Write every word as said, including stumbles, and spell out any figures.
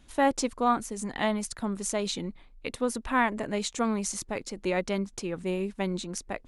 Furtive glances and earnest conversation, it was apparent that they strongly suspected the identity of the avenging spectre.